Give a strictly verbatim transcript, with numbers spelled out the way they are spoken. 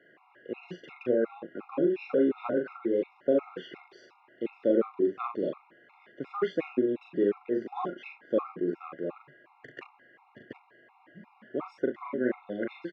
In this tutorial, I'm going to show you how to create photo strips in PhotoBooth Upload. The first thing we need to do is launch PhotoBooth Upload. Once the program launches,